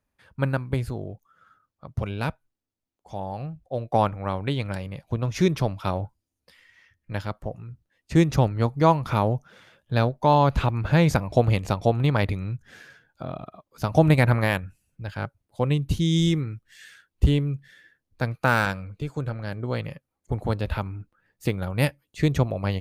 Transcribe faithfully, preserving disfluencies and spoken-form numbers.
มันนำไปสู่ผลลัพธ์ขององค์กรของเราได้อย่างไรเนี่ยคุณต้องชื่นชมเขานะครับผมชื่นชมยกย่องเขาแล้วก็ทำให้สังคมเห็นสังคมนี่หมายถึงสังคมในการทำงานนะครับคนในทีมทีมต่างๆที่คุณทำงานด้วยเนี่ยคุณควรจะทำสิ่งเหล่านี้ชื่นชมออกมา